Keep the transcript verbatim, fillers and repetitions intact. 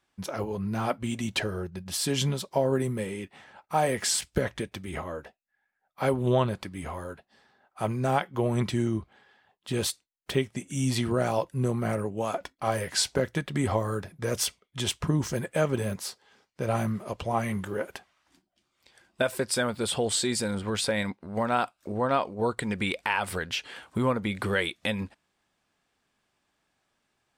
I will not be deterred. The decision is already made. I expect it to be hard. I want it to be hard. I'm not going to just take the easy route no matter what. I expect it to be hard. That's just proof and evidence that I'm applying grit. That fits in with this whole season, as we're saying we're not we're not working to be average. We want to be great. And